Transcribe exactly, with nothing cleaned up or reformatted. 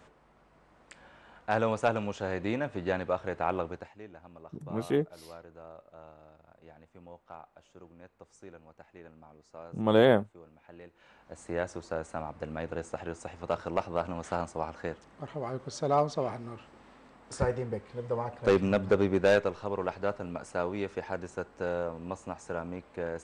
أهلا وسهلا مشاهدينا في جانب آخر يتعلق بتحليل أهم الأخبار ماشي. الواردة يعني في موقع الشروق نت تفصيلا وتحليلا مع الأستاذ والمحلل السياسي أستاذ سامع عبد المعيد رئيس تحرير الصحفي في آخر لحظة. أهلا وسهلا، صباح الخير. مرحبا، عليكم السلام وصباح النور. سعيدين بك. نبدأ معك. طيب نبدأ ببداية الخبر والأحداث المأساوية في حادثة مصنع سيراميك